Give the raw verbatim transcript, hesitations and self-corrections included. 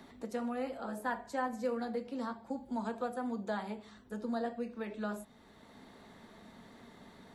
त्याच्यामुळे सातच्या आज जेवणं देखील हा खूप महत्वाचा मुद्दा आहे जर तुम्हाला क्विक वेट लॉस